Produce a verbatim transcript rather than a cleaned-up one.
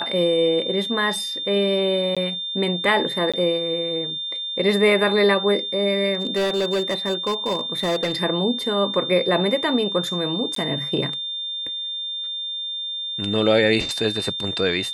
eh, ¿eres más eh, mental? O sea, eh, ¿eres de darle la vue- eh, de darle vueltas al coco? O sea, de pensar mucho, porque la mente también consume mucha energía. No lo había visto desde ese punto de vista.